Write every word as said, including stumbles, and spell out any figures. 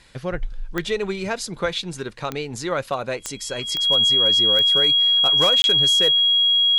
Go for it. Regina, we have some questions that have come in. zero five eight six eight six one zero zero three. Uh, Roshan has said,